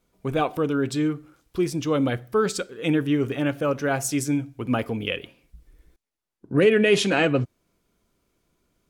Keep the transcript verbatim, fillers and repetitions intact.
Without further ado, please enjoy my first interview of the N F L draft season with Michael Mietti. Raider Nation, I have a